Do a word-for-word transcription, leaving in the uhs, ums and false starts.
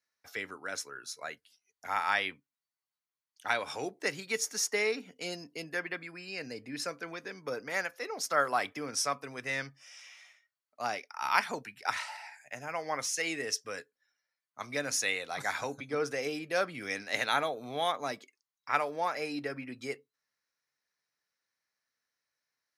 favorite wrestlers. Like I, I hope that he gets to stay in, in W W E and they do something with him. But man, if they don't start like doing something with him, like I hope he, and I don't want to say this, but I'm going to say it. Like, I hope he goes to A E W and, and I don't want like, I don't want A E W to get